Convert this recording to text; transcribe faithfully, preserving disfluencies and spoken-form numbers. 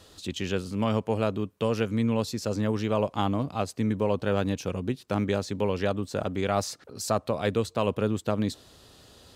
Čiže z môjho pohľadu to, že v minulosti sa zneužívalo, áno, a s tým by bolo treba niečo robiť. Tam by asi bolo žiaduce, aby raz sa to aj dostalo pred ústavný súd.